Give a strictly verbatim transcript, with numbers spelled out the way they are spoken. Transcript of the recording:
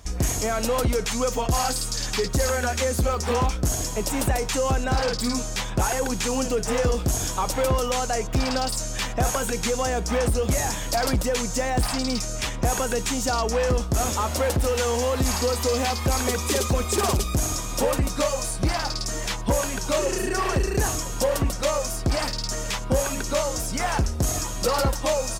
And I know you'll do it for us, the children of Israel, God. And things I don't know how to do, I ain't we doing to deal. I pray, oh Lord, that you clean us, help us and give all your grace, oh. Yeah. Every day we tell you, see me, help us and change our will. Uh. I pray to the Holy Ghost to help come and take control. Holy Ghost, yeah. Holy Ghost, Holy Ghost, yeah. Holy Ghost, yeah. Lord of hosts,